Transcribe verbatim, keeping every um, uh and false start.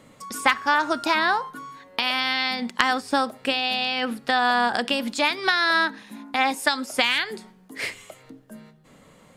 Saka Hotel. And I also gave the uh, gave Genma uh, some sand.